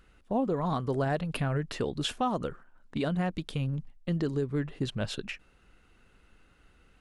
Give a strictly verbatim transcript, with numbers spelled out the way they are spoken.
Farther on, the lad encountered Tilda's father, the unhappy king, and delivered his message.